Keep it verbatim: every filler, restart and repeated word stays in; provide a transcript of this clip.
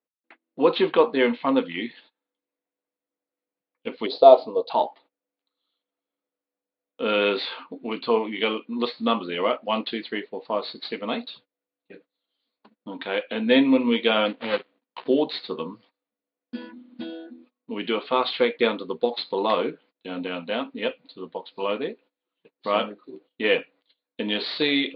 what you've got there in front of you, if we start from the top, is we talk. You got a list of numbers there, right? One, two, three, four, five, six, seven, eight. Yep. Okay, and then when we go and add chords to them, we do a fast track down to the box below, down, down, down. Yep, to the box below there, right? Yeah, and you see